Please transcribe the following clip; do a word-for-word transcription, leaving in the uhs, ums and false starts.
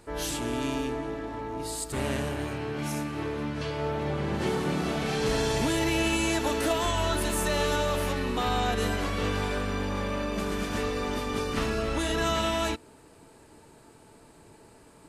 She stands when evil calls itself a martyr. When all